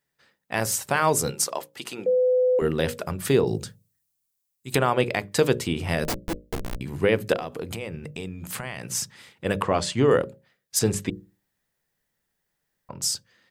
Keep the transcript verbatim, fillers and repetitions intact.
as thousands of picking were left unfilled. Economic activity has revved up again in France and across Europe since the